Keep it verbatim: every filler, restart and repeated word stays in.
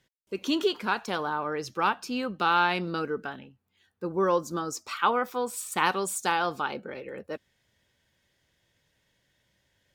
The Kinky Cocktail Hour is brought to you by Motor Bunny, the world's most powerful saddle-style vibrator that